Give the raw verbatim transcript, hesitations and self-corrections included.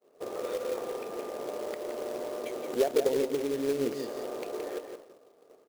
Yeah, but don't hit me with your knees.